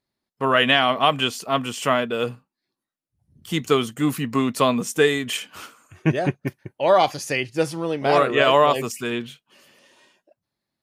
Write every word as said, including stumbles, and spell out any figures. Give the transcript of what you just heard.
But right now, I'm just I'm just trying to keep those goofy boots on the stage. Yeah, or off the stage. Doesn't really matter. Or, yeah, right? or like, off the stage.